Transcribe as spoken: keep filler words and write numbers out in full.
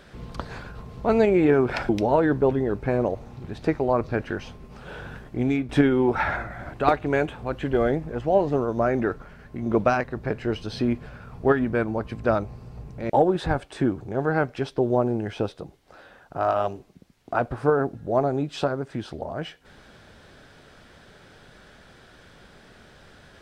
One thing you do while you're building your panel is take a lot of pictures. You need to document what you're doing, as well as a reminder. You can go back your pictures to see where you've been, what you've done. And always have two. Never have just the one in your system. Um, I prefer one on each side of the fuselage.